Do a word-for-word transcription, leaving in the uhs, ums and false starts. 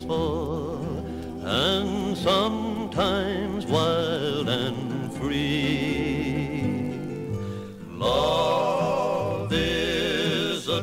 and sometimes wild and free. Love